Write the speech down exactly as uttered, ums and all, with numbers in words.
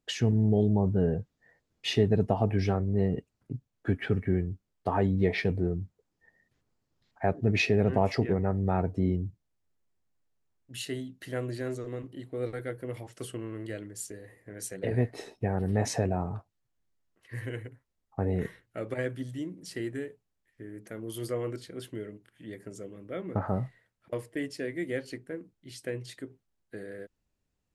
aksiyonun olmadığı, bir şeyleri daha düzenli götürdüğün, daha iyi yaşadığın, hayatında bir şeylere daha Evet çok ya. önem verdiğin. Bir şey planlayacağın zaman ilk olarak aklına hafta sonunun gelmesi mesela. Evet yani mesela hani Ha, bayağı bildiğin şeyde e, tam uzun zamandır çalışmıyorum yakın zamanda ama aha, hafta içi aga gerçekten işten çıkıp